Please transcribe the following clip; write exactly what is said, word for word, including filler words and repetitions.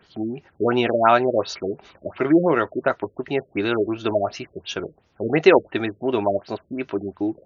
Tím loni reálně rostly a v průběhu roku tak postupně ztílil růst domácí spotřeby. Limity optimismu domácností i podniků